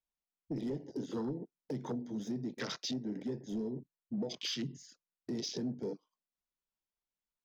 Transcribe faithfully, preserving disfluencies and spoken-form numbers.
Lietzau est composé des quartiers de Lietzau, Borchtitz et Semper.